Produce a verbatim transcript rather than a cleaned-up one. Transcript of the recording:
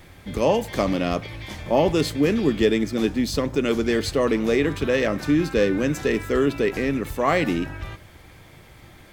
Gulf coming up. All this wind we're getting is going to do something over there starting later today on Tuesday, Wednesday, Thursday, and Friday.